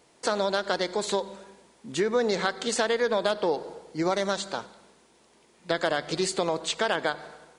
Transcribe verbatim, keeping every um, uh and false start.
さの中でこそ十分に発揮されるのだと言われました。だからキリストの力が